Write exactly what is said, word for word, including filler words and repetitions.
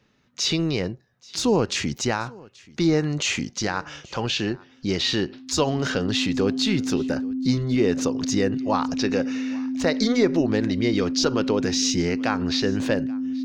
青年作曲家、编曲家，同时也是纵横许多剧组的音乐总监。哇，这个在音乐部门里面有这么多的斜杠身份，